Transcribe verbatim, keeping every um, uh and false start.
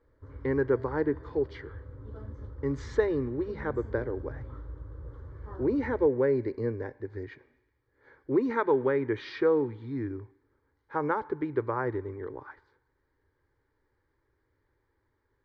in a divided culture and saying we have a better way. We have a way to end that division. We have a way to show you how not to be divided in your life.